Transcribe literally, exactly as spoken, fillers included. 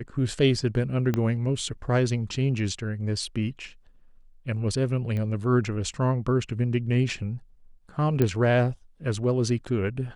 whose face had been undergoing most surprising changes during this speech, and was evidently on the verge of a strong burst of indignation, calmed his wrath as well as he could,